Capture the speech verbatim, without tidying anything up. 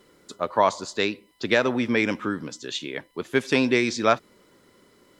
across the state. Together, we've made improvements this year. With fifteen days left